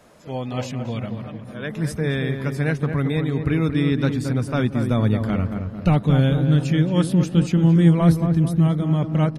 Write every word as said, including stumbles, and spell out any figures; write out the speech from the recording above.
o našim gorama. Rekli ste kad se nešto promijeni u prirodi da će se nastaviti izdavanje karata. Tako je, znači osim što ćemo mi vlastitim snagama pratiti